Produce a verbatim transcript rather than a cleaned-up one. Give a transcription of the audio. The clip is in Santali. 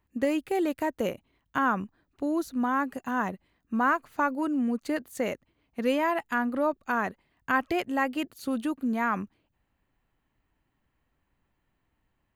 ᱫᱟᱹᱭᱠᱟᱹ ᱞᱮᱠᱟᱛᱮ, ᱟᱢ ᱯᱩᱥᱼᱢᱟᱜᱽ ᱟᱨ ᱢᱟᱜᱽᱼᱯᱷᱟᱹᱜᱩᱱ ᱢᱩᱪᱟᱹᱫ ᱥᱮᱪ ᱨᱮᱭᱟᱲ ᱟᱸᱜᱽᱨᱚᱯ ᱟᱨ ᱟᱴᱮᱫ ᱞᱟᱹᱜᱤᱫ ᱥᱩᱡᱩᱠ ᱧᱟᱢ